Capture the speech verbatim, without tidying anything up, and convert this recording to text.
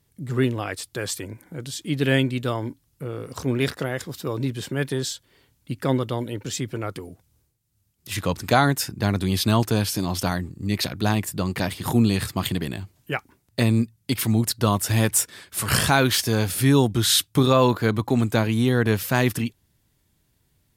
green light testing. Dus iedereen die dan uh, groen licht krijgt, oftewel niet besmet is, die kan er dan in principe naartoe. Dus je koopt een kaart, daarna doe je een sneltest en als daar niks uit blijkt, dan krijg je groen licht, mag je naar binnen. Ja. En ik vermoed dat het verguisde, veel besproken, becommentarieerde vijf drie